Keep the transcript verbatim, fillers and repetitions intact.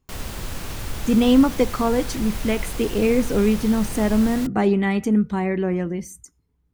The name of the college reflects the area's original settlement by United Empire Loyalists.